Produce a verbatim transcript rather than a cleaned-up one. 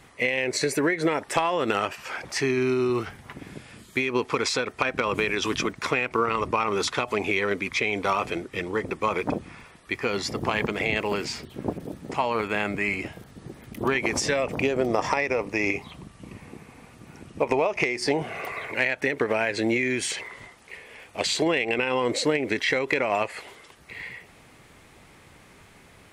And since the rig's not tall enough to be able to put a set of pipe elevators which would clamp around the bottom of this coupling here and be chained off and, and rigged above it, because the pipe and the handle is taller than the rig itself, given the height of the of the well casing, I have to improvise and use a sling, a nylon sling, to choke it off